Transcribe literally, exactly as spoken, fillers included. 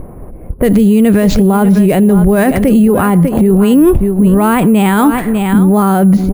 that the universe loves you, and the work that you are doing right now loves